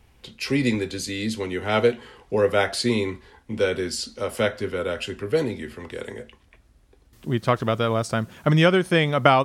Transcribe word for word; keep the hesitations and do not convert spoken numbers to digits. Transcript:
to treating the disease when you have it, or a vaccine that is effective at actually preventing you from getting it. We talked about that last time. I mean, the other thing about